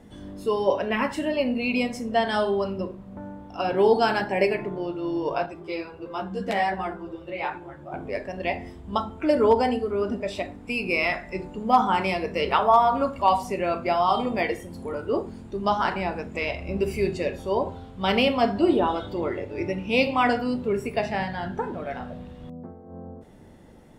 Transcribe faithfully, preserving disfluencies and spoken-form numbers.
So natural ಇಂಗ್ರೀಡಿಯೆಂಟ್ಸಿಂದ ನಾವು ಒಂದು ರೋಗನ ತಡೆಗಟ್ಟಬಹುದು, ಅದಕ್ಕೆ ಒಂದು ಮದ್ದು ತಯಾರು ಮಾಡ್ಬೋದು ಅಂದರೆ ಯಾಕೆ ಮಾಡಬಾರ್ದು? ಯಾಕಂದರೆ ಮಕ್ಕಳ ರೋಗ ನಿರೋಧಕ ಶಕ್ತಿಗೆ ಇದು ತುಂಬ ಹಾನಿ ಆಗುತ್ತೆ. ಯಾವಾಗಲೂ ಕಾಫ್ ಸಿರಪ್, ಯಾವಾಗಲೂ ಮೆಡಿಸಿನ್ಸ್ ಕೊಡೋದು ತುಂಬ ಹಾನಿ ಆಗುತ್ತೆ ಇನ್ ದ ಫ್ಯೂಚರ್. ಸೊ ಮನೆ ಮದ್ದು ಯಾವತ್ತೂ ಒಳ್ಳೆಯದು. ಇದನ್ನು ಹೇಗೆ ಮಾಡೋದು ತುಳಸಿ ಕಷಾಯನ ಅಂತ ನೋಡೋಣ.